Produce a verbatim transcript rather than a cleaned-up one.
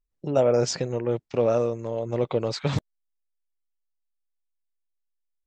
La verdad es que no lo he probado, no, no lo conozco.